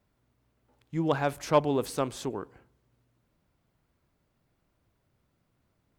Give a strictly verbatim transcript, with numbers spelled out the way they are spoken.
you will have trouble of some sort.